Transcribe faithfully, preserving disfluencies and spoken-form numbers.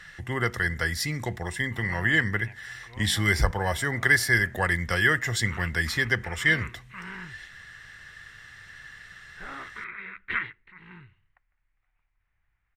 octubre a treinta y cinco por ciento en noviembre y su desaprobación crece de cuarenta y ocho a cincuenta y siete por ciento.